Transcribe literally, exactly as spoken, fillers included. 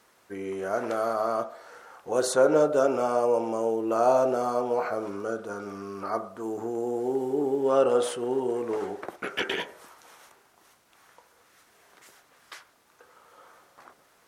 وسندنا ومولانا محمدا عبده ورسوله